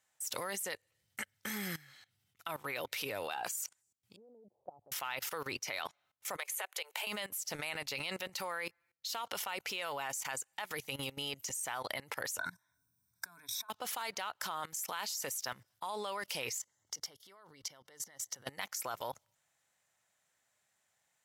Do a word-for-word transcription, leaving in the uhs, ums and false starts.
Or is it a real P O S? You need Shopify for retail. From accepting payments to managing inventory, Shopify P O S has everything you need to sell in person. Go to shopify.com slash system, all lowercase, to take your retail business to the next level